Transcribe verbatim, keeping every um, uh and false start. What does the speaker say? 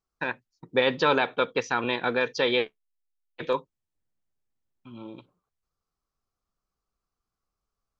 बैठ जाओ लैपटॉप के सामने अगर चाहिए तो। हम्म,